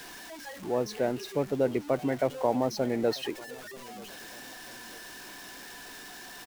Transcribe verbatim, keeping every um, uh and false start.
was transferred to the Department of Commerce and Industry.